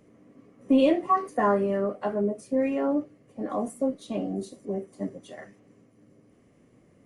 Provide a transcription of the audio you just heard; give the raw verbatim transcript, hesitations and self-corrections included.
The impact value of a material can also change with temperature.